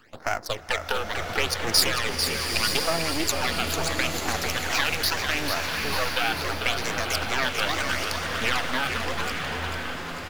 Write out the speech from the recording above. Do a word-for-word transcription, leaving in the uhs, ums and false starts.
That's like Victor basically says, the only reason why people are hiding something, so that basically that's America, you don't know.